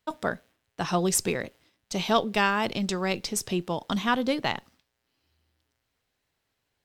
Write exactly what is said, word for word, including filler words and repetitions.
helper, the Holy Spirit, to help guide and direct his people on how to do that.